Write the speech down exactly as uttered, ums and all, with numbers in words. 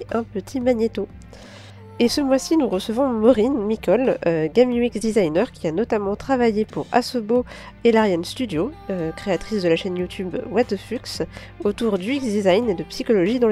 un petit magnéto. Et ce mois-ci, nous recevons Maureen Micol, euh, Game U X designer, qui a notamment travaillé pour Asobo et l'Ariane Studio, euh, créatrice de la chaîne YouTube What the Fux, autour du U X design et de psychologie dans